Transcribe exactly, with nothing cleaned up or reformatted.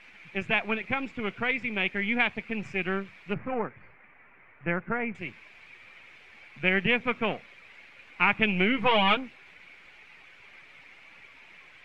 is that when it comes to a crazy maker, you have to consider the source. They're crazy. They're difficult. I can move on.